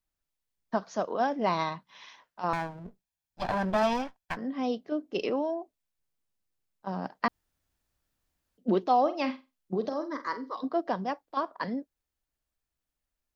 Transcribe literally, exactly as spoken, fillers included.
Thật sự á là, ờ, dạo gần đây á, ảnh hay cứ, kiểu, ờ, anh buổi tối nha, buổi tối mà ảnh vẫn có cầm laptop ảnh